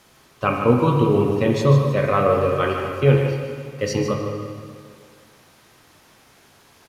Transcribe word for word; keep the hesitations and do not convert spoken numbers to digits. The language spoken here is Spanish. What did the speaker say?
Tampoco tuvo un censo cerrado de organizaciones, que se incorporaron.